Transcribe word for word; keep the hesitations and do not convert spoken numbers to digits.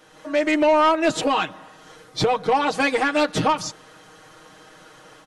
Maybe more on this one. So Gosvig having a tough